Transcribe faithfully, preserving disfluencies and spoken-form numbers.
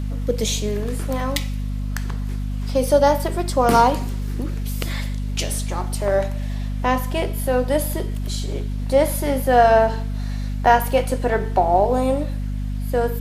with the shoes now. Okay, so that's it for Toralei. Oops, just dropped her basket. So this is, this is a basket to put her ball in. So it's